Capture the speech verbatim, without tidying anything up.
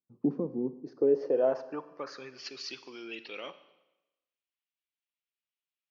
Por favor, esclarecerá as preocupações do seu círculo eleitoral?